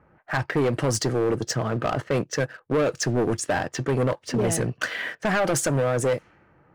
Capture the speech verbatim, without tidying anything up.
happy and positive all of the time, but I think to work towards that, to bring an optimism. Yeah. So how do I summarise it?